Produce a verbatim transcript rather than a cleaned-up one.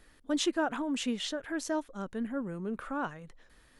When she got home, she shut herself up in her room and cried.